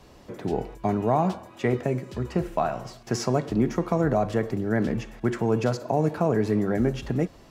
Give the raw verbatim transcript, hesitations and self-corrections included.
tool on RAW, JPEG, or TIFF files to select a neutral colored object in your image, which will adjust all the colors in your image to make